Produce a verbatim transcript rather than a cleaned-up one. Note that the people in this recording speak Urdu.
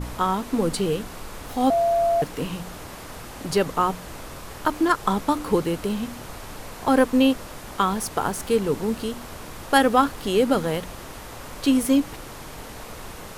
آپ مجھے خوف کرتے ہیں جب آپ اپنا آپا کھو دیتے ہیں اور اپنے آس پاس کے لوگوں کی پرواہ کیے بغیر چیزیں